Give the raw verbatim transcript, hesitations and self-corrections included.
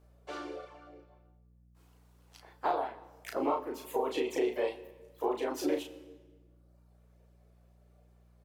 Hello, and welcome to four G T V, four G on Solution.